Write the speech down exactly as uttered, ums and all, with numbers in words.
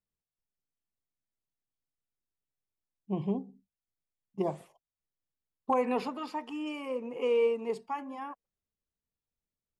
Ujú, ya. Pues nosotros aquí en, en España